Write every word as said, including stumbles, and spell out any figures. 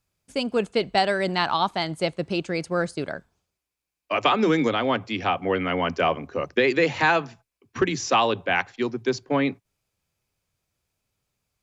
think would fit better in that offense if the Patriots were a suitor? If I'm New England, I want D-Hop more than I want Dalvin Cook. They they have a pretty solid backfield at this point.